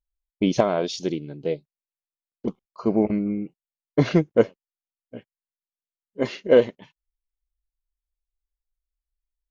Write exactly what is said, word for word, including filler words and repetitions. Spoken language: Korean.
그 이상한 아저씨들이 있는데 그- 그분